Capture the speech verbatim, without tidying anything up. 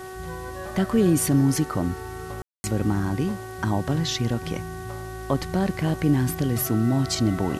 Tako je i sa muzikom. Izvor mali, a obale široke. Od par kapi nastale su moćne buje.